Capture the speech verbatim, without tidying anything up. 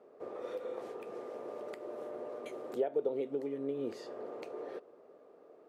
Yeah, but don't hit me with your knees.